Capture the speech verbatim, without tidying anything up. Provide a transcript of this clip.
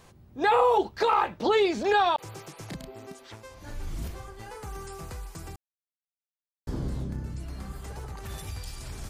No! God, please, no!